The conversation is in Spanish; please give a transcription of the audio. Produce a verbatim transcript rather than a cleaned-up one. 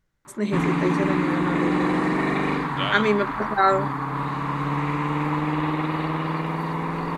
necesita y se lo niegan a uno. A mí Claro. me ha pasado.